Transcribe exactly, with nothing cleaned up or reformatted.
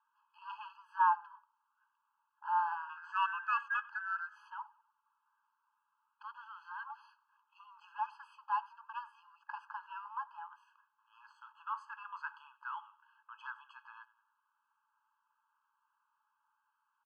realizado a celebração da narração todos os anos em diversas cidades do Brasil, e Cascavel é uma delas. Isso, e nós teremos aqui então, no dia vinte e três...